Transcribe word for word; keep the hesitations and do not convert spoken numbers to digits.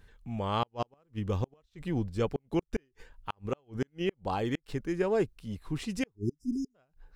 মা-বাবার বিবাহবার্ষিকী উদযাপন করতে আমরা ওদের নিয়ে বাইরে খেতে যাওয়ায় কি খুশি যে হয়েছিল না!